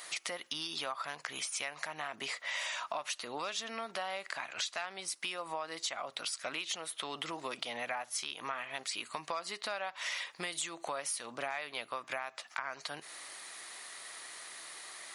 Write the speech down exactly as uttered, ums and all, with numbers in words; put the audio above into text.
i Johann Christian Cannabich. Opšte uvaženo da je Karl Stamitz bio vodeća autorska ličnost u drugoj generaciji mannheimskih kompozitora, među koje se ubrajaju njegov brat Anton